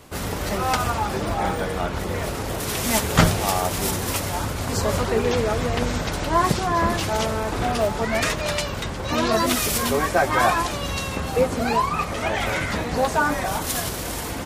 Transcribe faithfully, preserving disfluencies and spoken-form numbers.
啲傻傻地嘅有嘢。哇！誒，菠蘿個名。老細嘅。幾錢嘅？過三。